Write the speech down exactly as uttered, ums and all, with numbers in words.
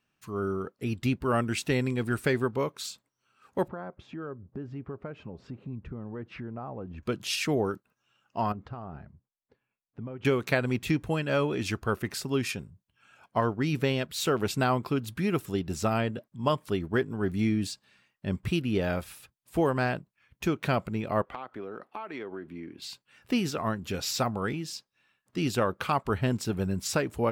for a deeper understanding of your favorite books. Or perhaps you're a busy professional seeking to enrich your knowledge, but short on time. The Mojo Academy two point oh is your perfect solution. Our revamped service now includes beautifully designed monthly written reviews and P D F format to accompany our popular audio reviews. These aren't just summaries. These are comprehensive and insightful